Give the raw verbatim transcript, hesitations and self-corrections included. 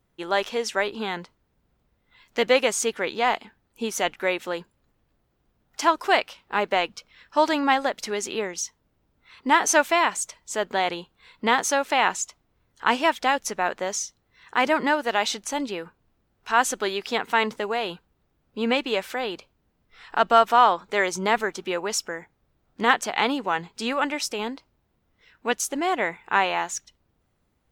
be like his right hand. "The biggest secret yet," he said gravely. "Tell quick," I begged, holding my lip to his ears. "Not so fast," said Laddie. "Not so fast. I have doubts about this. I don't know that I should send you. Possibly you can't find the way. You may be afraid. Above all, there is never to be a whisper. Not to any one, do you understand?" "What's the matter?" I asked.